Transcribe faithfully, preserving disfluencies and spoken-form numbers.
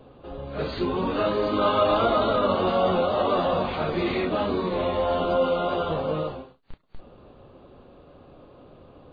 رسول الله حبيب الله